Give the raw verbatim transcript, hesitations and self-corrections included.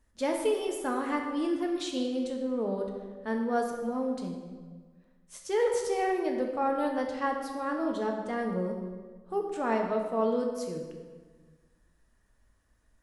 Jesse, he saw, had wheeled the machine into the road and was mounting. Still staring at the corner that had swallowed up Dangle, Hoopdriver followed suit.